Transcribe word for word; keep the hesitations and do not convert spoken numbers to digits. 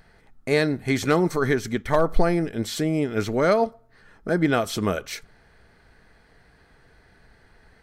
And he's known for his guitar playing and singing as well? Maybe not so much.